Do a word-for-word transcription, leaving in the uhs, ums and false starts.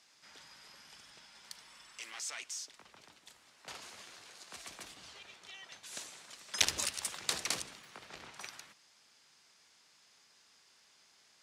In my sights.